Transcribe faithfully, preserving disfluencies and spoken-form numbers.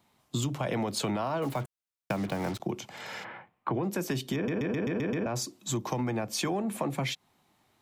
super emotional und verkaufe damit dann ganz gut. Grundsätzlich gilt, dass so Kombinationen von verschiedenen